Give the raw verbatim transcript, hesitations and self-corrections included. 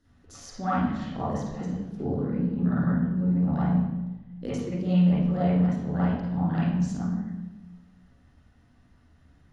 Swinish, all this peasant foolery, he murmured, moving away. It's the game they play with the light all night in summer.